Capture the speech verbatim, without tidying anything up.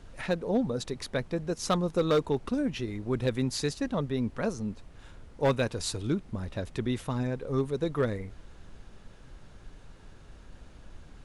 had almost expected that some of the local clergy would have insisted on being present, or that a salute might have to be fired over the grave.